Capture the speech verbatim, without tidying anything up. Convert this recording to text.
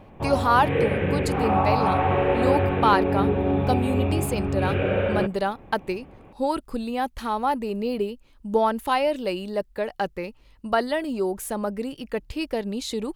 ਤਿਉਹਾਰ ਤੋਂ ਕੁੱਝ ਦਿਨ ਪਹਿਲਾਂ ਲੋਕ ਪਾਰਕਾਂ, ਕਮਿਊਨਿਟੀ ਸੈਂਟਰਾਂ, ਮੰਦਰਾਂ ਅਤੇ ਹੋਰ ਖੁੱਲ੍ਹੀਆਂ ਥਾਵਾਂ ਦੇ ਨੇੜੇ ਬੋਨਫਾਇਰ ਲਈ ਲੱਕੜ ਅਤੇ ਬਲਣਯੋਗ ਸਮੱਗਰੀ ਇਕੱਠੀ ਕਰਨੀ ਸ਼ੁਰੂ